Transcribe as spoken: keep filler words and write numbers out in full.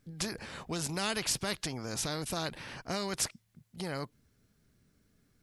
d- was not expecting this. I thought, oh, it's, you know,